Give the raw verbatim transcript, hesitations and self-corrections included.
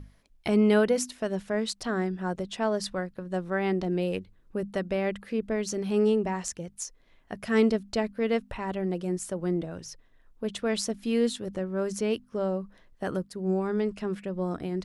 and noticed for the first time how the trellis work of the veranda made, with the bared creepers and hanging baskets, a kind of decorative pattern against the windows, which were suffused with a roseate glow that looked warm and comfortable and